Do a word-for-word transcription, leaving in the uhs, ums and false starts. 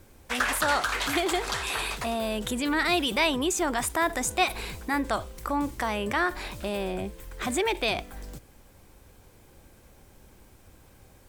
元気そうえー、木島愛理だいに章がスタートして、なんと今回が、えー、初めて